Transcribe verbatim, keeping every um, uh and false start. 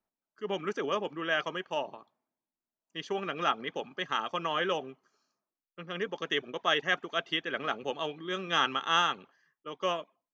คือผมรู้สึกว่าผมดูแลเขาไม่พอในช่วงหลังๆนี้ผมไปหาเขาน้อยลงทั้งๆที่ปกติผมก็ไปแทบทุกอาทิตย์แต่หลังๆผมเอาเรื่องงานมาอ้างแล้วก็